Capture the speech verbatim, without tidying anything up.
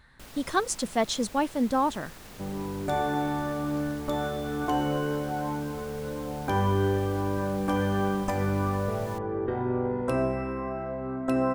He comes to fetch his wife and daughter.